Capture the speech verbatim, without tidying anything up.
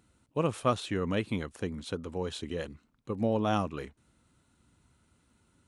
"What a fuss you are making of things," said the voice again, but more loudly.